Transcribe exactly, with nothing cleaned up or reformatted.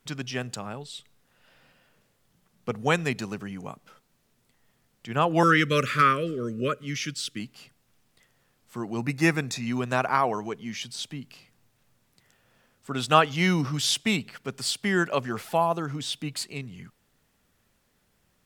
to the Gentiles. But when they deliver you up, do not worry about how or what you should speak, for it will be given to you in that hour what you should speak. For it is not you who speak, but the Spirit of your Father who speaks in you.